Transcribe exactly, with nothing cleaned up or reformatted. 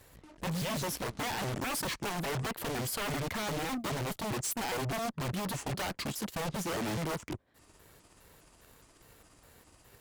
The judges were there and also sprang way weg von dem Song in Cardio, aber auf dem letzten Album, The Beautiful Dark Twisted Fantasy, erleben durften.